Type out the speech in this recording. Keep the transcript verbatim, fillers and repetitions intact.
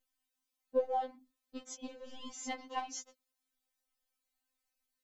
For one, it's heavily sanitized.